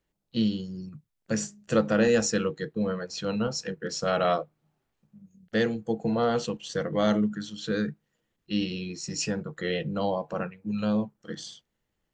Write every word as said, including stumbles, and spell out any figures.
Y pues trataré de hacer lo que tú me mencionas, empezar a ver un poco más, observar lo que sucede y si siento que no va para ningún lado, pues